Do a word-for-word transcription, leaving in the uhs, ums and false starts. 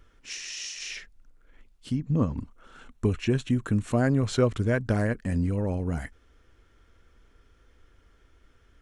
Shh. Keep mum. But just you confine yourself to that diet and you're all right.